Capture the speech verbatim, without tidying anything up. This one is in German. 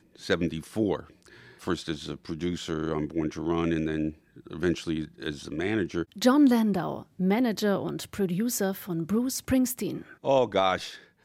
seventy-four. First as a producer on Born to Run and then eventually as a manager. Jon Landau, Manager und Producer von Bruce Springsteen. Oh gosh.